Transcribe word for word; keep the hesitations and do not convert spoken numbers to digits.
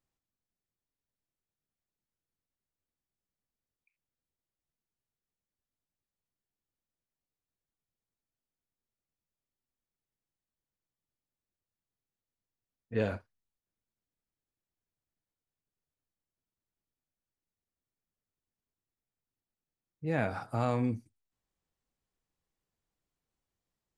Yeah. Yeah. Um,